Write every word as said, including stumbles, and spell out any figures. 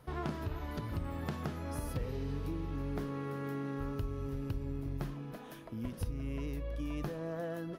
Sevgilim, yitip giden